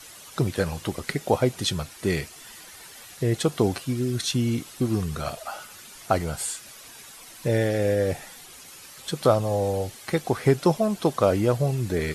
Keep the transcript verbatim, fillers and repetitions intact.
みたいな音が結構入ってしまって、えー、ちょっとお聞き苦しい部分があります。えー、ちょっとあの、結構ヘッドホンとかイヤホンで